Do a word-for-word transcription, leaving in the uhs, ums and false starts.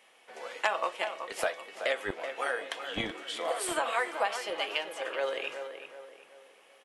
Oh, okay. It's like everyone. Where are you? So this is a hard question to answer, really.